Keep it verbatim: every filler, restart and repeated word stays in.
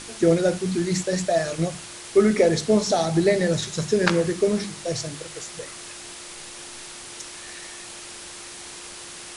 dal punto di vista esterno, colui che è responsabile nell'associazione non riconosciuta è sempre il presidente.